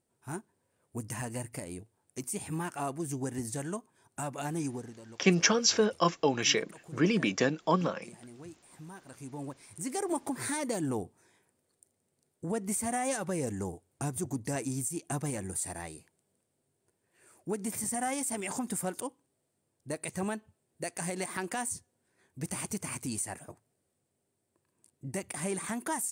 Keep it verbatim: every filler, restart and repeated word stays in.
ها والدهاجر كأيو إتسي حماق أبو زورد زلو أب أنا يورد له. Can transfer of ownership really be done online? يعني وي حماق رخيبون زجر ماكم هذا له ودي سرايا أبي له أبزو قدا إيزي أبي له سرايا ودي سرايا سامعكم تفلتوا دك تمن دك هاي الحنكاس بتحتي تحتي يسرحوا دك هاي الحنكاس